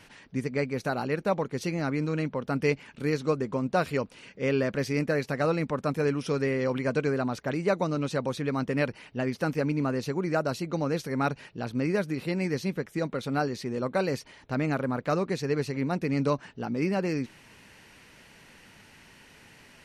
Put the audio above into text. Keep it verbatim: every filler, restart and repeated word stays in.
Dice que hay que estar alerta porque siguen habiendo un importante riesgo de contagio. El presidente ha destacado la importancia del uso de obligatorio de la mascarilla cuando no sea posible mantener la distancia mínima de seguridad, así como de extremar las medidas de higiene y desinfección personales y de locales. También ha remarcado que se debe seguir manteniendo la medida de